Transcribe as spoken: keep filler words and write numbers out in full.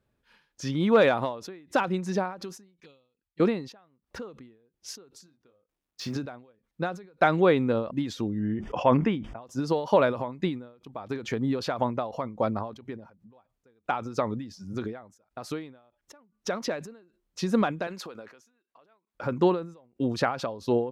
锦衣卫啊，所以乍听之下它就是一个有点像特别设置的行政单位。那这个单位呢，隶属于皇帝，然后只是说后来的皇帝呢，就把这个权力又下放到宦官，然后就变得很乱。这个大致上的历史是这个样子啊。那所以呢，这样讲起来真的其实蛮单纯的，可是好像很多的这种武侠小说